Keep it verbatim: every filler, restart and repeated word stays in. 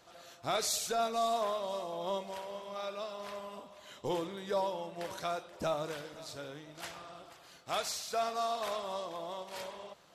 السلام علی اولیا مخدر زینب السلام